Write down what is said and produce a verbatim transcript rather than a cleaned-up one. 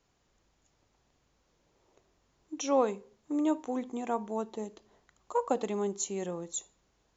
джой у меня пульт не работает как отремонтировать